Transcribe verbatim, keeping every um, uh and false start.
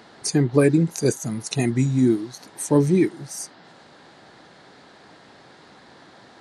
Templating systems can be used for views.